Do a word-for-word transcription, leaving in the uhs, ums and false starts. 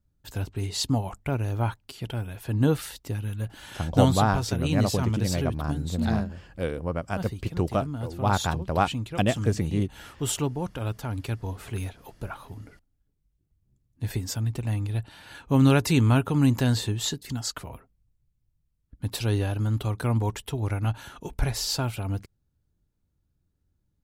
efter att bli smartare, vackrare, förnuftigare eller någon som passar in i samhällets slutmönster. Man fick en timme att vara stolt över sin kropp som är och slå bort alla tankar på fler operationer. Nu finns han inte längre och om några timmar kommer inte ens huset finnas kvar. Med tröjärmen torkar de bort tårarna och pressar fram ett